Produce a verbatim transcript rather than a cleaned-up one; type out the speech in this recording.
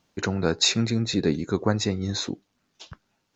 中的氢经济的一个关键因素。